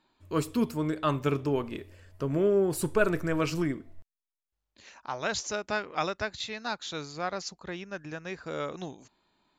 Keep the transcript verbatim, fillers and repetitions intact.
Ось тут вони андердоги, тому суперник не важливий. Але ж це так, але так чи інакше, зараз Україна для них, ну,